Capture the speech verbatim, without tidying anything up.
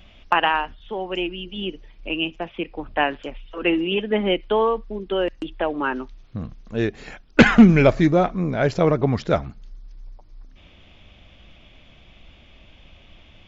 para sobrevivir en estas circunstancias, sobrevivir desde todo punto de vista humano. Eh, ¿La ciudad a esta hora cómo está?